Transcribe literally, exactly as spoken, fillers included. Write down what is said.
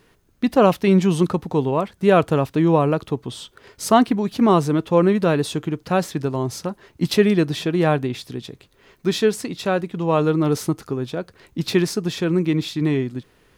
Bir tarafta ince uzun kapı kolu var, diğer tarafta yuvarlak topuz. Sanki bu iki malzeme tornavida ile sökülüp ters vidalansa içeriyle dışarı yer değiştirecek. Dışarısı içerideki duvarların arasına tıkılacak, içerisi dışarının genişliğine yayılacak.